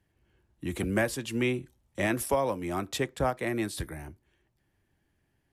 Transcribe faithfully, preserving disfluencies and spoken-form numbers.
You can message me and follow me on TikTok and Instagram